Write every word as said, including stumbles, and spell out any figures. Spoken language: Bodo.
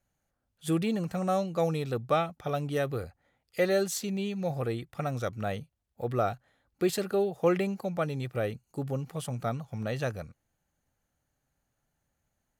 जुदि नोंथांनाव गावनि लोब्बा फालांगियाबो एल.एल.सी.नि महरै फोनांजाबनाय, अब्ला बैसोरखौ ह'ल्डिं कम्पानिनिफ्राय गुबुन फसंथान हमनाय जागोन।